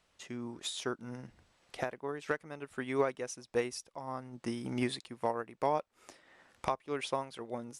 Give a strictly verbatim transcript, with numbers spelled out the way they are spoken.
to certain categories. Recommended for you, I guess, is based on the music you've already bought. Popular songs are ones